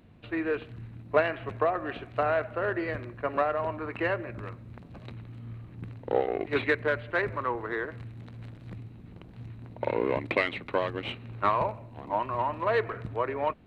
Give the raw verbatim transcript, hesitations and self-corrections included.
See this plans for progress at five thirty and come right on to the cabinet room. Oh. You'll get that statement over here. Oh, on plans for progress? No, on, on labor. What do you want?